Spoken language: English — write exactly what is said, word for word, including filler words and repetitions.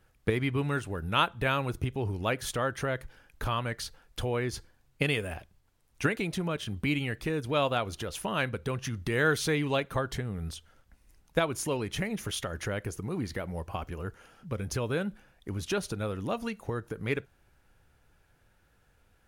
Baby boomers were not down with people who liked Star Trek, comics, toys, any of that. Drinking too much and beating your kids, well, that was just fine, but don't you dare say you like cartoons. That would slowly change for Star Trek as the movies got more popular, but until then, it was just another lovely quirk that made it